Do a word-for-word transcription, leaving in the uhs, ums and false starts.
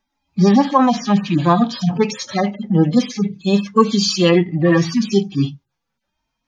Les informations suivantes sont extraites de descriptif officiel de la société.